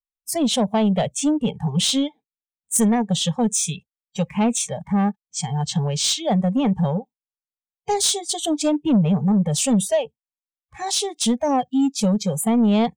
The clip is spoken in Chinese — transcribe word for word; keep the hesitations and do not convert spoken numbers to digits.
最受欢迎的经典童诗。自那个时候起，就开启了他想要成为诗人的念头。但是这中间并没有那么的顺遂，他是直到一九九三年